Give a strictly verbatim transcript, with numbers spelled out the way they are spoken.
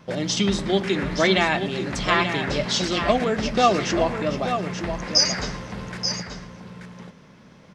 And she was looking right at me and attacking, yet she's like, oh, where'd you go? And she walked the other way.